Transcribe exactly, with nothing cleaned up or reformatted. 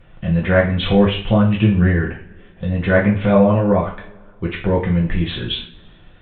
And the dragon's horse plunged and reared, and the dragon fell on a rock, which broke him in pieces.